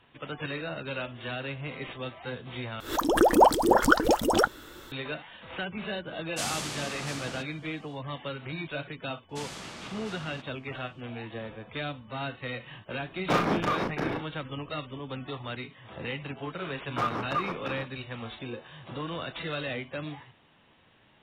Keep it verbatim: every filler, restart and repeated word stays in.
पता चलेगा अगर आप जा रहे हैं इस वक्त। जी हाँ, चलेगा। साथ ही साथ अगर आप जा रहे हैं मैदागिन पे तो वहाँ पर भी ट्रैफिक आपको स्मूथ हलचल के साथ में मिल जाएगा। क्या बात है Rakesh, thank you so much आप दोनों का। आप दोनों बनते हो हमारी रेड रिपोर्टर। वैसे मालधारी और दिल है मुश्किल दोनों अच्छे वाले आइटम